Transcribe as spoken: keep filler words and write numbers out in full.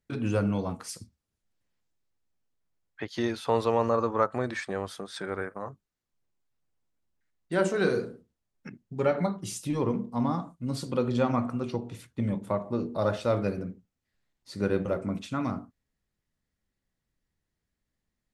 düzenli olan kısım. Peki son zamanlarda bırakmayı düşünüyor musunuz sigarayı falan? Ya şöyle bırakmak istiyorum ama nasıl bırakacağım hakkında çok bir fikrim yok. Farklı araçlar denedim sigarayı bırakmak için ama